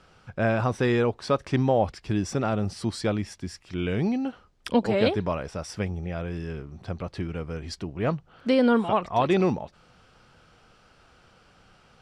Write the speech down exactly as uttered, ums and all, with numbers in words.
Eh, han säger också att klimatkrisen är en socialistisk lögn. Okay. Och att det bara är så här svängningar i temperatur över historien. Det är normalt. Så, ja, det är normalt.